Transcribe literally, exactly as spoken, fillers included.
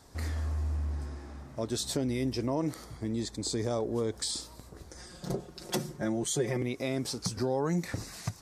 I'll just turn the engine on and you can see how it works, and we'll see how many amps it's drawing.